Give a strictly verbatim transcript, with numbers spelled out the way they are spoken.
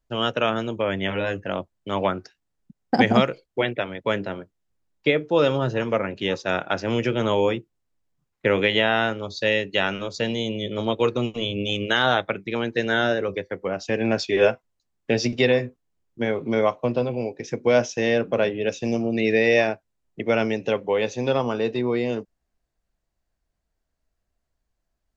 semana trabajando para venir a hablar del trabajo. No aguanta. Mejor cuéntame, cuéntame. ¿Qué podemos hacer en Barranquilla? O sea, hace mucho que no voy. Creo que ya no sé, ya no sé ni, ni- no me acuerdo ni, ni nada, prácticamente nada de lo que se puede hacer en la ciudad. Entonces, si quieres, me, me vas contando como qué se puede hacer para ir haciéndome una idea y para mientras voy haciendo la maleta y voy en el